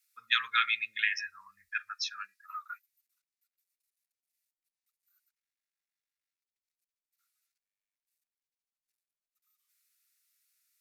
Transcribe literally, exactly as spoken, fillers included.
o dialogavi in inglese, no? L'internazionalità.